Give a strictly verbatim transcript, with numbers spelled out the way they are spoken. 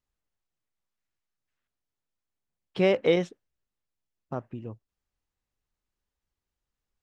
¿Qué es papiro?